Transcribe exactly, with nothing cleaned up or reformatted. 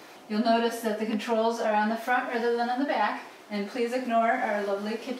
You'll notice that the controls are on the front rather than on the back, and please ignore our lovely kitchen